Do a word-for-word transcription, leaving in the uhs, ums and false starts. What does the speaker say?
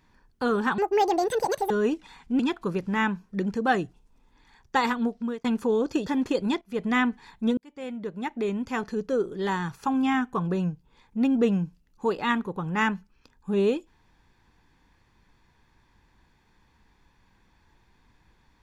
Ở hạng mục mười điểm đến thân thiện nhất thế giới, nhất của Việt Nam đứng thứ bảy. Tại hạng mục mười thành phố thị thân thiện nhất Việt Nam, những cái tên được nhắc đến theo thứ tự là Phong Nha, Quảng Bình, Ninh Bình, Hội An của Quảng Nam, Huế,